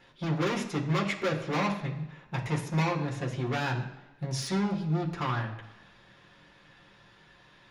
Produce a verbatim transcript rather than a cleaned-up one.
He wasted much breath laughing at his smartness as he ran, and soon he grew tired.